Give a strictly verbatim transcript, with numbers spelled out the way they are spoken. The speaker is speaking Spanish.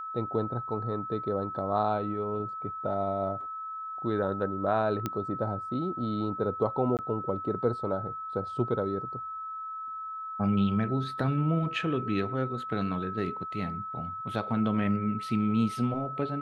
te encuentras con gente que va en caballos, que está cuidando animales y cositas así, y interactúas como con cualquier personaje. O sea, es súper abierto. A mí me gustan mucho los videojuegos, pero no les dedico tiempo. O sea, cuando me en sí mismo, pues en